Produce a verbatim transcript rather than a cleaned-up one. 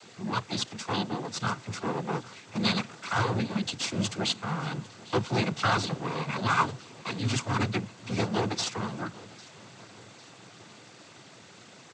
what is controllable, what's not controllable, and then how are we going to choose to respond, hopefully in a positive way, and allow, and you just wanted to be a little bit stronger.